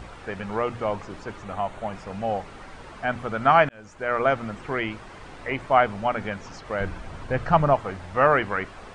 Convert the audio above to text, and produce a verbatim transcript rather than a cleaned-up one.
They've been road dogs of six and a half points or more. And for the Niners, they're eleven and three, eight five and one against the spread. They're coming off a very, very